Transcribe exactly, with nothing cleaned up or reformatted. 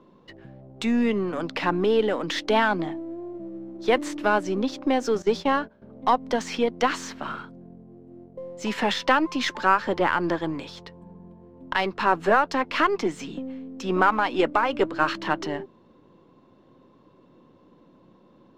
Dünen und Kamele und Sterne. Jetzt war sie nicht mehr so sicher, ob das hier das war. Sie verstand die Sprache der anderen nicht. Ein paar Wörter kannte sie, die Mama ihr beigebracht hatte.